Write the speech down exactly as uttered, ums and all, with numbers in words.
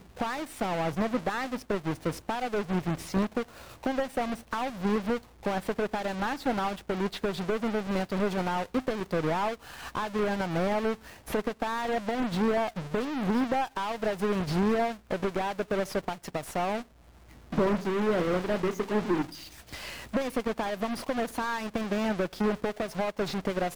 quais são as novidades previstas para dois mil e vinte e cinco, conversamos ao vivo com a Secretária Nacional de Políticas de Desenvolvimento Regional e Territorial, Adriana Mello. Secretária, bom dia, bem-vinda ao Brasil em Dia, obrigada pela sua participação. Bom dia, eu agradeço o convite. Bem, secretária, vamos começar entendendo aqui um pouco as rotas de integração